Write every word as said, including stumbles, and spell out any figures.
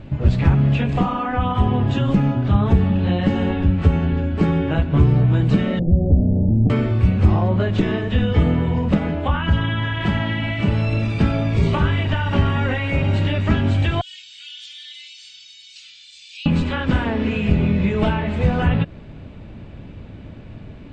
was captured for all to compare. That moment in all that you do, but why? Find out our age difference too. Each time I leave you, I feel like